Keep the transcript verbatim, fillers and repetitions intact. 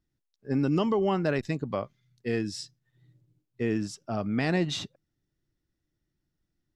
And the number one that I think about is, is uh, manage